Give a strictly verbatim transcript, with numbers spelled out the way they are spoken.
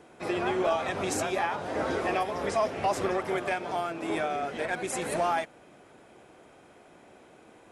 The new uh, M P C app, and uh, we've also been working with them on the, uh, the M P C Fly.